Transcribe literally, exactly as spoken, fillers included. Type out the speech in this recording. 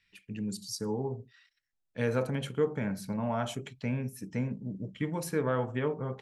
tipo de música que você ouve, é exatamente o que eu penso. Eu não acho que tem, se tem, o, o que você vai ouvir é o, é o